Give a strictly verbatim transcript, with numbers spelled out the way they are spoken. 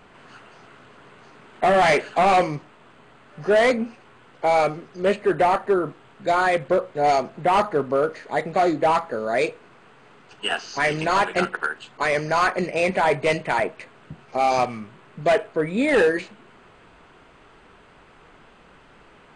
All right, um, Greg, um, Mister Doctor Guy, Bur uh, Doctor Birch. I can call you Doctor, right? Yes. I am not an I am not an anti-dentite, um, but for years